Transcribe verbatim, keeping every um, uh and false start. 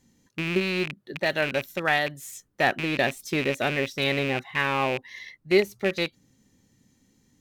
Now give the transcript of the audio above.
lead that are the threads that lead us to this understanding of how this particular